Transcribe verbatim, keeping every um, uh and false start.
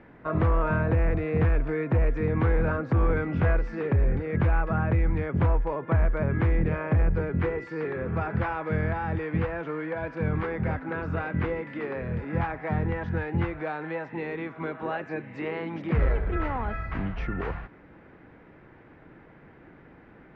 Олени, эльфы, дети, мы танцуем джерси. Не говори мне фо-фо, пепе, меня это бесит. Пока вы оливье жуете, мы как на забеге. Я, конечно, не ганвест, мне рифмы платят деньги. Что ты принес? Ничего.